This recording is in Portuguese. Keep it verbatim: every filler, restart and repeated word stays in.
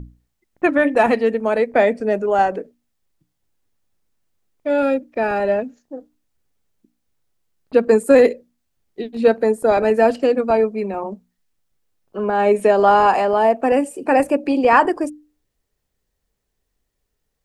É verdade, ele mora aí perto, né, do lado. Ai, cara. Já pensei, já pensou, ah, mas eu acho que ele não vai ouvir, não. Mas ela, ela é, parece, parece que é pilhada com